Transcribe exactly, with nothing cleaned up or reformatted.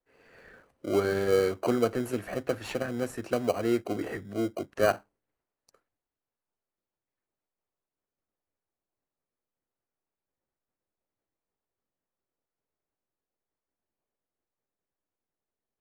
وكل ما تنزل في حتة في الشارع الناس يتلموا عليك وبيحبوك وبتاع.